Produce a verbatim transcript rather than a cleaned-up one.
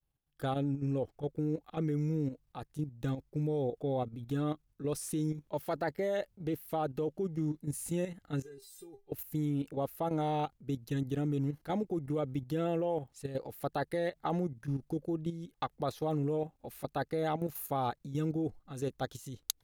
Kano kokun amemu atidan kumo ko Abidjan lɔsɛn ɔfatakɛ be fa dɔ koju nsien anzɛ so ɔfin wafanga be jɛnjɛran menu kamu ko ju Abidjan lɔ sɛ ɔfatakɛ amu ju kokodi akpasuanu lɔ ɔfatakɛ amu fa iyango anzɛ takisi.